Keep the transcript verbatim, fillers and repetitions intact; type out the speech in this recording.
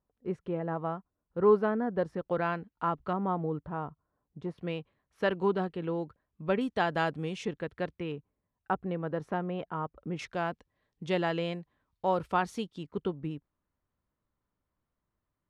اس کے علاوہ روزانہ درس قرآن آپ کا معمول تھا جس میں سرگودھا کے لوگ بڑی تعداد میں شرکت کرتے اپنے مدرسہ میں آپ مشکوٰة، جلالین اور فارسی کی کتب بھی